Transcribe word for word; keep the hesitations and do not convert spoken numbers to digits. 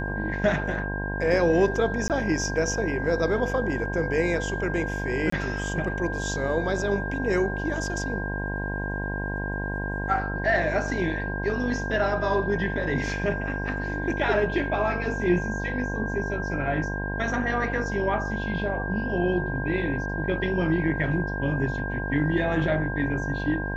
É outra bizarrice dessa aí, da mesma família. Também é super bem feito, super produção, mas é um pneu que é assassino. Ah, é, assim, eu não esperava algo diferente. Cara, eu tinha que falar que, assim, esses filmes são sensacionais, mas a real é que, assim, eu assisti já um ou outro deles, porque eu tenho uma amiga que é muito fã desse tipo de filme e ela já me fez assistir,